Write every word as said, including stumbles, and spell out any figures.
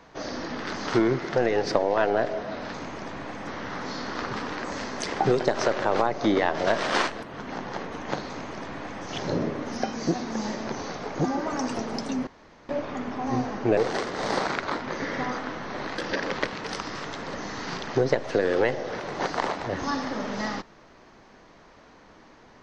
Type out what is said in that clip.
หืมมาเรียนสองวันแล้วรู้จักสภาวะกี่อย่างแล้วเหมือนรู้จักเผลอไหม